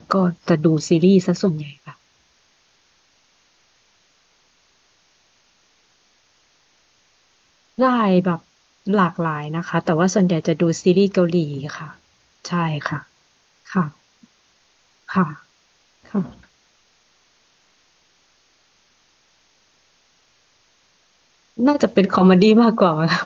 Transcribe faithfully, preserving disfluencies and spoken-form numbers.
ก็จะดูซีรีส์ซะส่วนใหญ่ค่ะได้แบบหลากหลายนะคะแต่ว่าส่วนใหญ่จะดูซีรีส์เกาหลีค่ะใช่ค่ะค่ะค่ะค่ะน่าจะเป็นคอมเมดี้มากกว่า